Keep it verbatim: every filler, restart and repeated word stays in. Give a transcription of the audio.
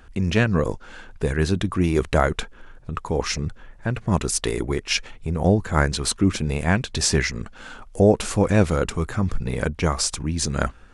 In general, there is a degree of doubt and caution and modesty which, in all kinds of scrutiny and decision, ought for ever to accompany a just reasoner.